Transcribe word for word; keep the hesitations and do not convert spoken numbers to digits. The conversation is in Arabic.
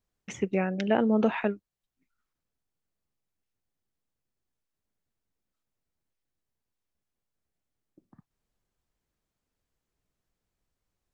كسب يعني، لا الموضوع حلو.